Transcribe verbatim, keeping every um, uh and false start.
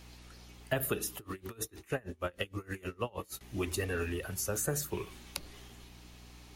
Efforts to reverse the trend by agrarian laws were generally unsuccessful.